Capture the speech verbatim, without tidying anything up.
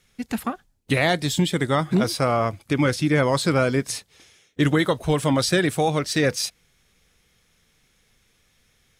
lidt derfra? Ja, det synes jeg, det gør. Mm. Altså, det må jeg sige, det har også været lidt et wake-up call for mig selv i forhold til, at